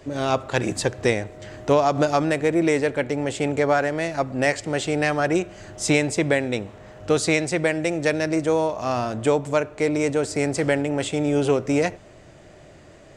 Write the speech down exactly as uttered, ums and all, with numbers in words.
आप ख़रीद सकते हैं। तो अब हमने करी लेज़र कटिंग मशीन के बारे में। अब नेक्स्ट मशीन है हमारी सीएनसी बेंडिंग। तो सीएनसी बेंडिंग जनरली जो जॉब वर्क के लिए जो सीएनसी बेंडिंग मशीन यूज़ होती है